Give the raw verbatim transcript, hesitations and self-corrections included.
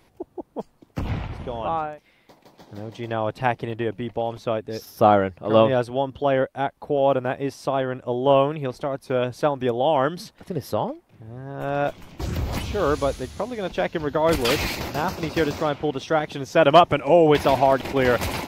It's gone. Bye. And L G now attacking into a B bomb site. That Siren alone. He has one player at quad, and that is Siren alone. He'll start to sound the alarms. I think they saw him? Uh, sure, but they're probably going to check him regardless. Nafany's here to try and pull distraction and set him up, and oh, it's a hard clear.